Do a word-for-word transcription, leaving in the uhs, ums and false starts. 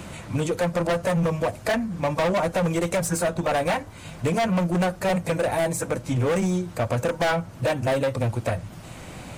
menunjukkan perbuatan membuatkan, membawa atau mengirimkan sesuatu barangan dengan menggunakan kenderaan seperti lori, kapal terbang dan lain-lain pengangkutan.